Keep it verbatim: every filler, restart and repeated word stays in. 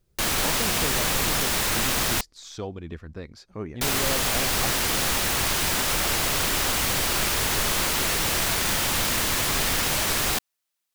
I was going to say, like, I think so many different things. Oh, yeah. You know,